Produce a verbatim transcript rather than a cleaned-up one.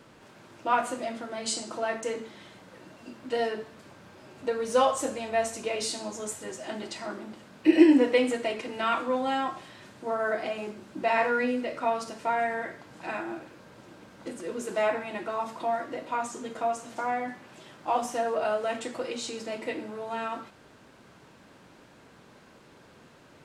lots of information collected. The, the results of the investigation was listed as undetermined. The things that they could not rule out were a battery that caused a fire. Uh, it, it was a battery in a golf cart that possibly caused the fire. Also, uh, electrical issues they couldn't rule out.